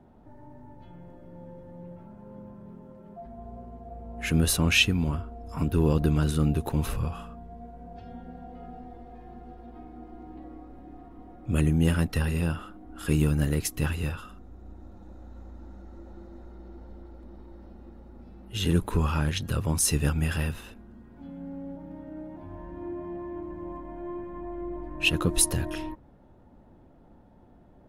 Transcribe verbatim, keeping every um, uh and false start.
Je me sens chez moi, en dehors de ma zone de confort. Ma lumière intérieure rayonne à l'extérieur. J'ai le courage d'avancer vers mes rêves. Chaque obstacle